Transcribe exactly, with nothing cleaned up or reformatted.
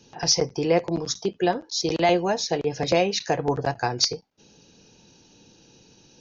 Acetilè combustible si l'aigua se li afegeix carbur de calci.